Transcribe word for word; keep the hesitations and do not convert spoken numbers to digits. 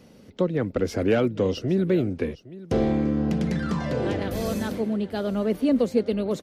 Victoria Empresarial dos mil veinte. Aragón ha comunicado novecientos siete nuevos